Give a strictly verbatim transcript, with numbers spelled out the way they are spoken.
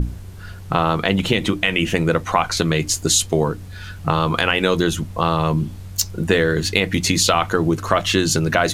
Um, and you can't do anything that approximates the sport. Um, and I know there's um, there's amputee soccer with crutches, and the guys